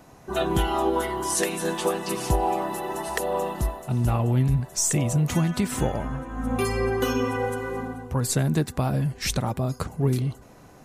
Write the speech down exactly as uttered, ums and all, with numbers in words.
And now in season twenty-four. And now in season twenty-four. Presented by Strabag Real